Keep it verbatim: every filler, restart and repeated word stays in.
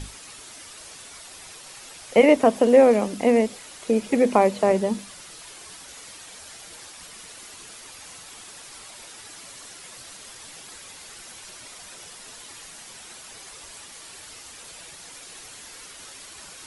Evet, hatırlıyorum. Evet, keyifli bir parçaydı.